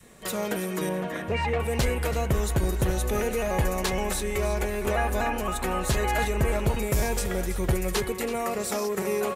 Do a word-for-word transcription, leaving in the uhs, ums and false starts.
También bien, decía venir cada dos por tres, peleábamos y arreglábamos con sex. Ayer me llamó mi ex y me dijo que el novio que tiene ahora es aburrido.